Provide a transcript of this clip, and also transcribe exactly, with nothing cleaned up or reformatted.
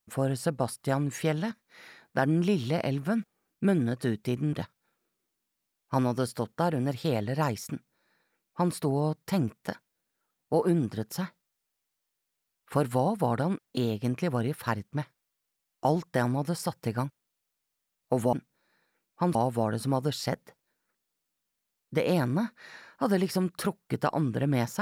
for Sebastianfjellet, der den lille elven munnet ut i den. Han hadde stått der under hele reisen. Han sto og tenkte, og undret seg. For hva var det han egentlig var i ferd med? Alt det han hadde satt i gang. Og hva, han, hva var det som hadde skjedd? Det ene hadde liksom trukket det andre med seg.